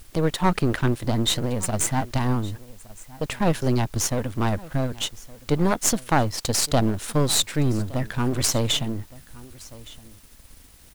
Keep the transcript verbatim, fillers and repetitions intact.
They were talking confidentially as I sat down. The trifling episode of my approach did not suffice to stem the full stream of their conversation.